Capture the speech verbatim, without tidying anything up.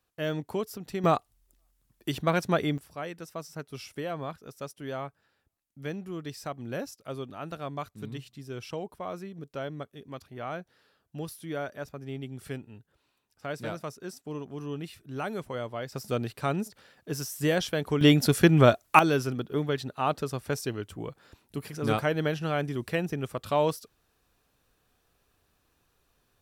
Ähm, kurz zum Thema, ich mache jetzt mal eben frei, das, was es halt so schwer macht, ist, dass du ja, wenn du dich subben lässt, also ein anderer macht für mhm. dich diese Show quasi mit deinem Ma- Material, musst du ja erstmal denjenigen finden. Das heißt, wenn ja. das was ist, wo du, wo du nicht lange vorher weißt, dass du da nicht kannst, ist es sehr schwer, einen Kollegen zu finden, weil alle sind mit irgendwelchen Artists auf Festivaltour. Du kriegst also ja. keine Menschen rein, die du kennst, denen du vertraust.